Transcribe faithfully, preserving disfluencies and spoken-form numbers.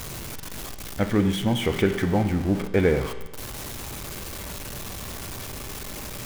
Applaudissements sur quelques bancs du groupe L R.